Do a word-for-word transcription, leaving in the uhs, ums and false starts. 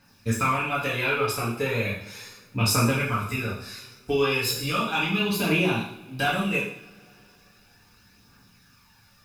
Estaba el material bastante, bastante repartido. Pues yo, a mí me gustaría dar un, de-